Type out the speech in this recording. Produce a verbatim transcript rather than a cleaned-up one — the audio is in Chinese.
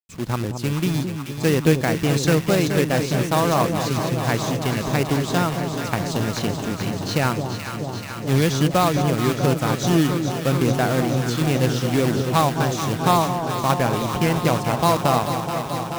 出他们的经历，这也对改变社会对待性骚扰与性侵害事件的态度上产生了显著影响。纽约时报与纽约客杂志分别在二零一七年的十月五号和十号发表了一篇调查报道，